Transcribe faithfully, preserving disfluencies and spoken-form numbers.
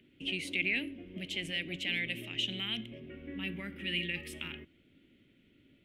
Q Studio, which is a regenerative fashion lab. My work really looks at